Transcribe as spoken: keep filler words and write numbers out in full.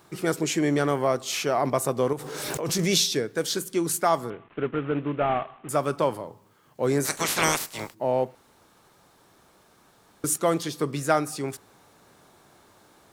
Natychmiast musimy mianować ambasadorów. Oczywiście te wszystkie ustawy, które prezydent Duda zawetował, o języku śląskim, o skończyć to Bizancjum.